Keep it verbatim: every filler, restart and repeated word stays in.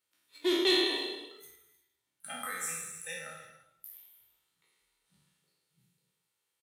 I'm crazy. They know.